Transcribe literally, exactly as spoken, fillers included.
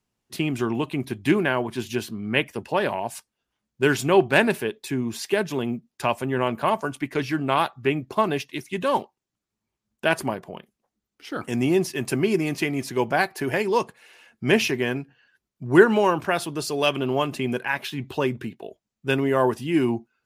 teams are looking to do now, which is just make the playoff, there's no benefit to scheduling tough in your non-conference because you're not being punished if you don't. That's my point. Sure. And the and to me, the N C double A needs to go back to, hey, look, Michigan, we're more impressed with this eleven and one team that actually played people than we are with you